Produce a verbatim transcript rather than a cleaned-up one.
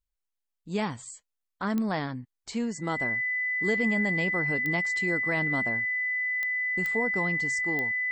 Yes. I'm Lan, Tu's mother. Living in the neighborhood next to your grandmother. Before going to school,